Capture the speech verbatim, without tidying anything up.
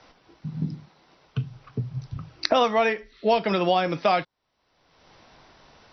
Hello everybody, welcome to the William and Thought